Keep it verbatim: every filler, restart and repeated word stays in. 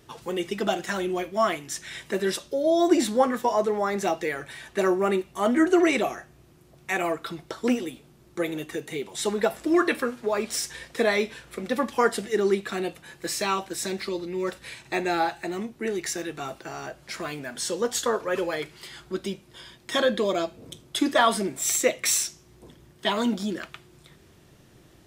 when they think about Italian white wines, that there's all these wonderful other wines out there that are running under the radar and are completely bringing it to the table. So we've got four different whites today from different parts of Italy, kind of the south, the central, the north, and uh, and I'm really excited about uh, trying them. So let's start right away with the Terra d'Oro two thousand six Valangina.